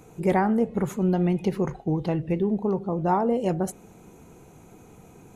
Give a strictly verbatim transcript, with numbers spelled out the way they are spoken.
Grande e profondamente forcuta, il peduncolo caudale è abbastanza